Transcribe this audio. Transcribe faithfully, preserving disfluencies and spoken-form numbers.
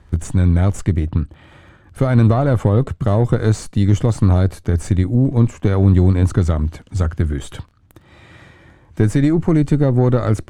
Vorsitzenden Merz gebeten. Für einen Wahlerfolg brauche es die Geschlossenheit der C D U und der Union insgesamt, sagte Wüst. Der C D U-Politiker wurde als